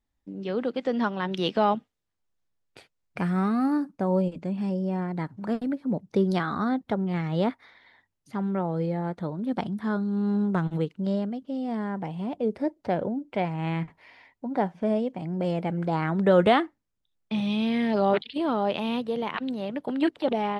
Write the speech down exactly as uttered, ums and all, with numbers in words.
giữ được cái tinh thần làm việc không? Có, tôi thì tôi hay à, đặt cái mấy cái mục tiêu nhỏ trong ngày á, xong rồi à, thưởng cho bản thân bằng việc nghe mấy cái à, bài hát yêu thích, rồi uống trà, uống cà phê với bạn bè đàm đạo đồ đó. À rồi biết rồi, à vậy là âm nhạc nó cũng giúp cho bà